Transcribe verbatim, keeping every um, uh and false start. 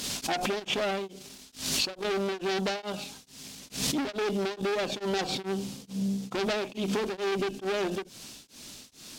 Afiançar certaines mesures basses. Il allait demander à son maçon comment il faudrait des toiles de